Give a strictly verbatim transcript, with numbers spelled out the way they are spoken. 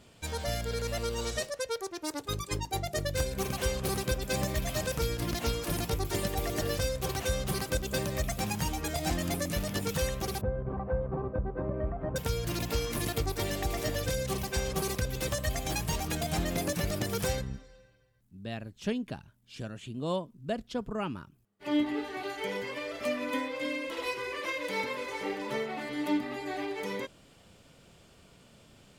Bertsoinka, Xoroxingo bertso programa.